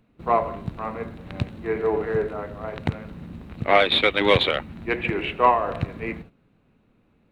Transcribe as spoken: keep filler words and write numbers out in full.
property from it and get it over here at Doc Wright soon. I certainly will, sir. Get you a star if you need